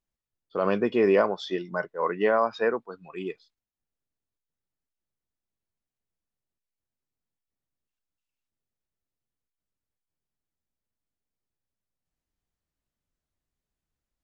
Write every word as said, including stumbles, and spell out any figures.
Solamente que, digamos, si el marcador llegaba a cero, pues morías.